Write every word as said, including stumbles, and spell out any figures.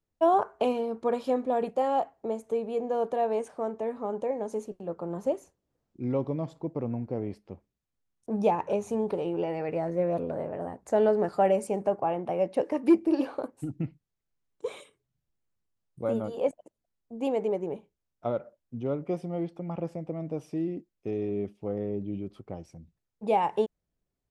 Yo, eh, por ejemplo, ahorita me estoy viendo otra vez Hunter x Hunter, no sé si lo conoces. Lo conozco, pero nunca he visto. Ya, es increíble, deberías de verlo, de verdad. Son los mejores ciento cuarenta y ocho capítulos. Sí, Bueno, es... Dime, dime, dime. a ver, yo el que sí me he visto más recientemente así eh, fue Jujutsu Kaisen. Ya,